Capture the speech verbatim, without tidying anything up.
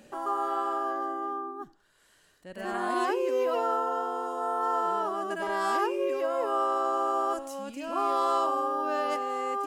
Draio, draio, ti